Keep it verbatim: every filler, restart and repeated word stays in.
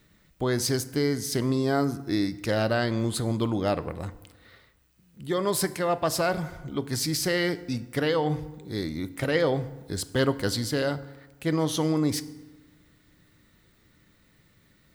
pues este Semillas eh, quedara en un segundo lugar, ¿verdad? Yo no sé qué va a pasar. Lo que sí sé y creo, eh, creo, espero que así sea, que no son una izquierda